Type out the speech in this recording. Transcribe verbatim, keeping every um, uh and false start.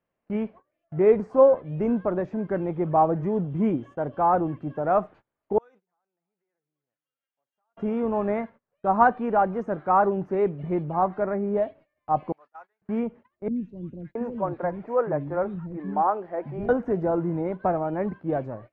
कि डेढ़ सौ दिन प्रदर्शन करने के बावजूद भी सरकार उनकी तरफ कोई ध्यान नहीं दे रही है। साथ ही उन्होंने कहा कि राज्य सरकार उनसे भेदभाव कर रही है। आपको बता दें कि इन कॉन्ट्रैक्चुअल लेक्चरर्स की मांग है कि जल्द से जल्द इन्हें परमानेंट किया जाए।